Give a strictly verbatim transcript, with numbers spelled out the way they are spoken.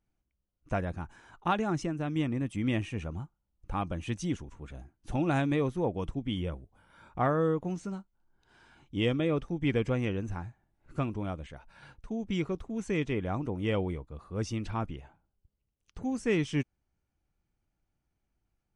大家看，阿亮现在面临的局面是什么？他本是技术出身，从来没有做过 to B 业务，而公司呢，也没有 to B 的专业人才。更重要的是 to B 和 to C 这两种业务有个核心差别。to C 是